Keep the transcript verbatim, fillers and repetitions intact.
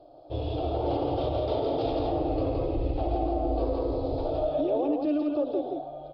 ఎవరు తెలుగుతుంది